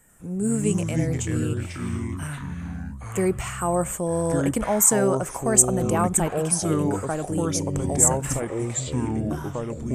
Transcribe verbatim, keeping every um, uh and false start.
moving, moving energy, energy. Um, very powerful. Very it can also, powerful. Of course, on the downside, it can, it can be incredibly impulsive.